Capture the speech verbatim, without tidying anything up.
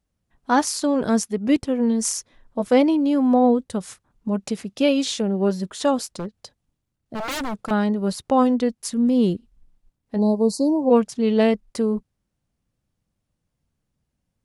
As soon as the bitterness of any new mode of mortification was exhausted, another kind was pointed to me, and I was inwardly led to